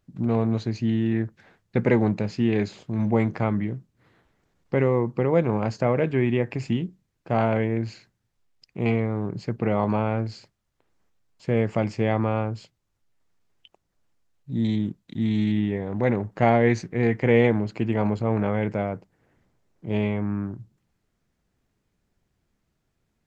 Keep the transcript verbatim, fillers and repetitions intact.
No, no sé si te preguntas si es un buen cambio, pero, pero bueno, hasta ahora yo diría que sí. Cada vez eh, se prueba más, se falsea más y, y, eh, bueno, cada vez eh, creemos que llegamos a una verdad em,